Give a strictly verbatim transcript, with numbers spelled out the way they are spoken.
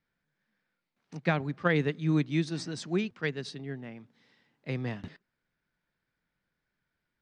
God, we pray that you would use us this week. Pray this in your name. Amen.